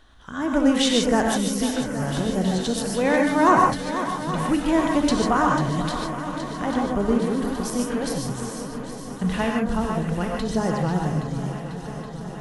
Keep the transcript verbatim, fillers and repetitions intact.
I believe she has got some secret, Roger, that is just wearing her out. And if we can't get to the bottom of it, I don't believe Rudolph will see Christmas. And Hiram Pollard wiped his eyes violently.